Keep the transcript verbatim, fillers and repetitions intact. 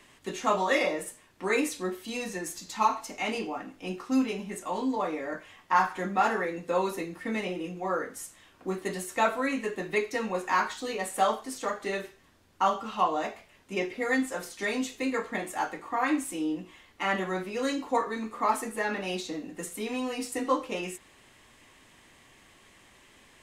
The trouble is, Brace refuses to talk to anyone, including his own lawyer, after muttering those incriminating words. With the discovery that the victim was actually a self-destructive alcoholic, the appearance of strange fingerprints at the crime scene, and a revealing courtroom cross-examination, the seemingly simple case